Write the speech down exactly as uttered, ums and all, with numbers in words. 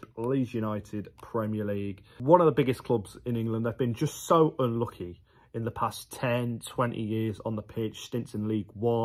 Leeds United, Premier League. One of the biggest clubs in England. They've been just so unlucky in the past ten, twenty years on the pitch, stints in League One.